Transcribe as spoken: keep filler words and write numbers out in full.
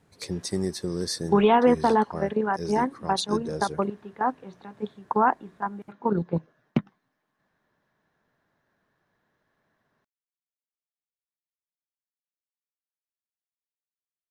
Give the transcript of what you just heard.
Gurea bezalako herri batean, basogintza politikak estrategikoa izan beharko luke.